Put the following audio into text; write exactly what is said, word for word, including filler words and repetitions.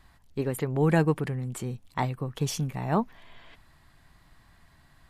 이것을 뭐라고 부르는지 알고 계신가요?